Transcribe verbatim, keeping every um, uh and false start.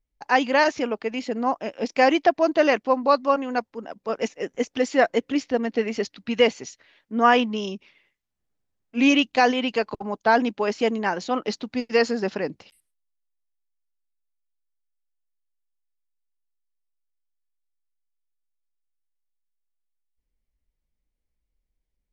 hay gracia lo que dice, ¿no? Eh, Es que ahorita ponte a leer, pon Bot Bunny una, una- pon- es- es- explícita- explícitamente dice estupideces. No hay ni lírica, lírica como tal, ni poesía, ni nada. Son estupideces de frente.